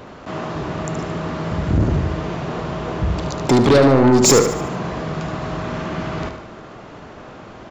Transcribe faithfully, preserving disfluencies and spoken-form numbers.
Ты прямо умница.